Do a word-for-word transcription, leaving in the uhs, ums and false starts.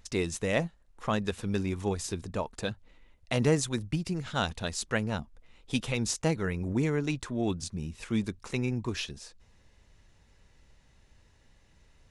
"Is there?" cried the familiar voice of the doctor, and as with beating heart I sprang up, he came staggering wearily towards me through the clinging bushes.